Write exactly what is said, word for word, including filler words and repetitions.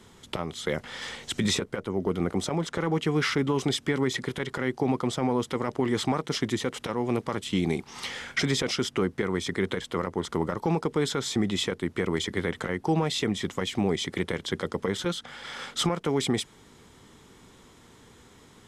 станция. С пятьдесят пятого года на комсомольской работе высшая должность первый секретарь крайкома комсомола Ставрополья, с марта шестьдесят второго на партийный. шестьдесят шестой первый секретарь Ставропольского горкома КПСС, семидесятый первый секретарь крайкома, семьдесят восьмой секретарь ЦК КПСС, с марта восемьдесят